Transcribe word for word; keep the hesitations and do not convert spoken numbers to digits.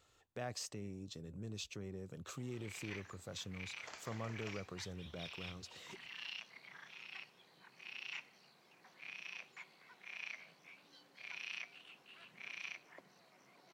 backstage and administrative and creative theater professionals from underrepresented backgrounds.